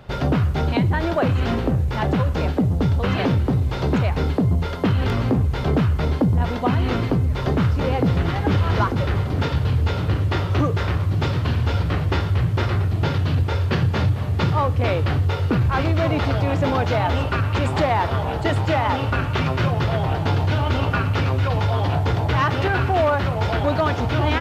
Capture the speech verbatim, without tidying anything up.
Hands on your waist. Now toe tip, toe tip, tip. Now we want you to add just a little more block it. Okay. Are we ready to do some more jabs? Just jab, just jab. After four, we're going to plant.